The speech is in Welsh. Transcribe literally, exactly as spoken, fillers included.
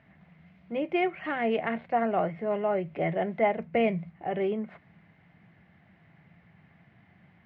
Nid yw rhai ardaloedd o Loegr yn derbyn yr un